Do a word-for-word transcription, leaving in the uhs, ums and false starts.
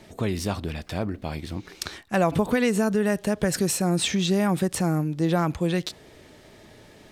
Pourquoi les arts de la table, par exemple ? Alors, pourquoi les arts de la table ? Parce que c'est un sujet, en fait, c'est un, déjà un projet qui